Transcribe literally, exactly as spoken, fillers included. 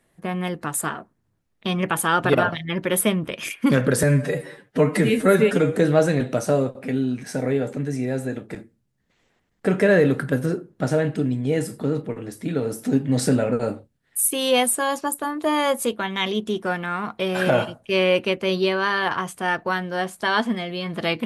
En el pasado. En el pasado, perdón, Ya, en el presente. en el presente. Porque Sí, Freud sí. creo que es más en el pasado, que él desarrolla bastantes ideas de lo que... Creo que era de lo que pas- pasaba en tu niñez o cosas por el estilo. Estoy, no sé la verdad. Sí, eso es bastante psicoanalítico, ¿no? Eh, Ajá. que, que te lleva hasta cuando estabas en el vientre.